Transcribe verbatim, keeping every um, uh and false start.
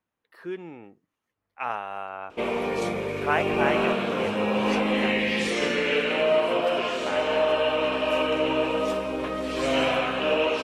ขึ้นอ่าคล้ายๆกับเกม